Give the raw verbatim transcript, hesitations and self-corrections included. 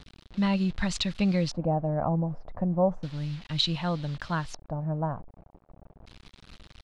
Maggie pressed her fingers together almost convulsively as she held them clasped on her lap.